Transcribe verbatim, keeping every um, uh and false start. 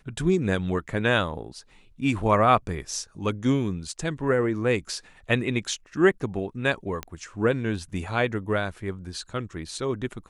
Between them were canals, ihuarapes, lagoons, temporary lakes, an inextricable network which renders the hydrography of this country so difficult.